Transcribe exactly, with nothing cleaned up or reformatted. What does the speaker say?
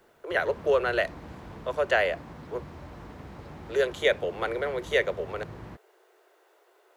ไม่อยากรบกวนมันแหละก็เข้าใจอ่ะว่าเรื่องเครียดผมมันก็ไม่ต้องมาเครียดกับผมนะ